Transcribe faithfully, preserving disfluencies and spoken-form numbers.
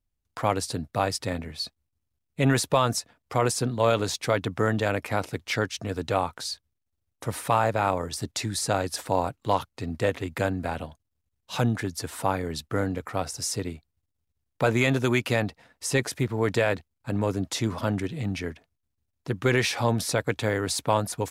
Protestant bystanders. In response, Protestant loyalists tried to burn down a Catholic church near the docks. For five hours, the two sides fought, locked in deadly gun battle. Hundreds of fires burned across the city. By the end of the weekend, six people were dead and more than two hundred injured. The British Home Secretary responsible